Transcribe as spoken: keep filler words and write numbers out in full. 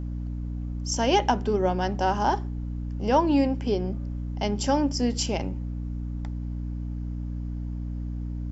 Syed Abdulrahman Taha, Leong Yoon Pin and Chong Tze Chien